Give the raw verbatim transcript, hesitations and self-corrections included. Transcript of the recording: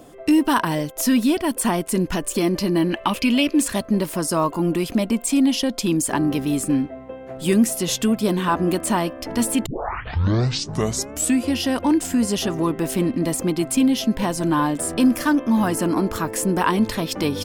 Überall, zu jeder Zeit sind Patientinnen auf die lebensrettende Versorgung durch medizinische Teams angewiesen. Jüngste Studien haben gezeigt, dass die das psychische und physische Wohlbefinden des medizinischen Personals in Krankenhäusern und Praxen beeinträchtigt.